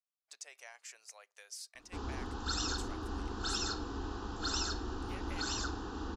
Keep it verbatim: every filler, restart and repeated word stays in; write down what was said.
to take actions like this and take back what's rightfully yours. Yeah, and